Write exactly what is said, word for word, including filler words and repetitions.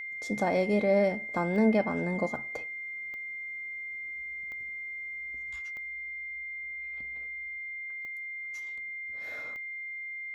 진짜 아기를 낳는 게 맞는 것 같아.